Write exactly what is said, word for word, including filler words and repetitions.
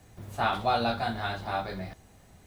สามวันแล้วกันฮะช้าไปไหม